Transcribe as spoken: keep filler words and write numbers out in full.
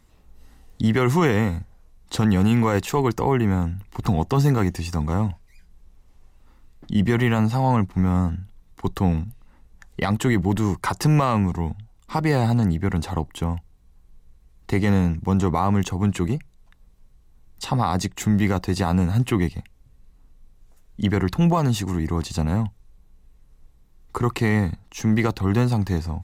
이별 후에 전 연인과의 추억을 떠올리면 보통 어떤 생각이 드시던가요? 이별이라는 상황을 보면 보통 양쪽이 모두 같은 마음으로 합의해야 하는 이별은 잘 없죠. 대개는 먼저 마음을 접은 쪽이 차마 아직 준비가 되지 않은 한쪽에게 이별을 통보하는 식으로 이루어지잖아요. 그렇게 준비가 덜 된 상태에서